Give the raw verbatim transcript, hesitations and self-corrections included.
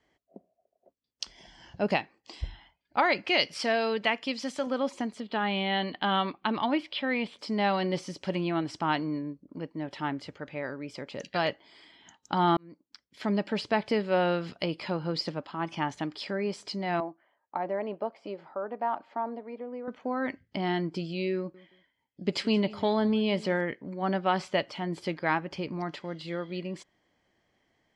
Okay. All right, good. So that gives us a little sense of Diane. Um, I'm always curious to know, and this is putting you on the spot and with no time to prepare or research it, but um, from the perspective of a co-host of a podcast, I'm curious to know, are there any books you've heard about from the Readerly Report? And do you, mm-hmm. between Nicole and me, is there one of us that tends to gravitate more towards your reading?